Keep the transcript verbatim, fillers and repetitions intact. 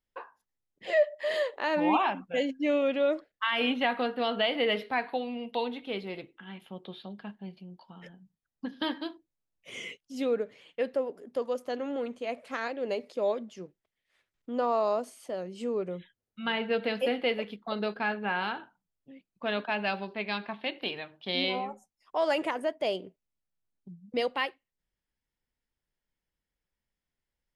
Amiga, Boa. juro. Aí já aconteceu umas dez vezes. É tipo, ah, com um pão de queijo. Ele, ai, faltou só um cafezinho com água. Juro. Eu tô, tô gostando muito. E é caro, né? Que ódio. Nossa, juro. Mas eu tenho certeza que quando eu casar, quando eu casar, eu vou pegar uma cafeteira, porque Nossa. Ou lá em casa tem. Meu pai